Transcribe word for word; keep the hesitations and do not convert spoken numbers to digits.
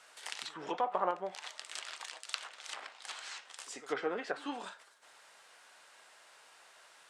Il s'ouvre pas par l'avant. Ces cochonneries, ça s'ouvre.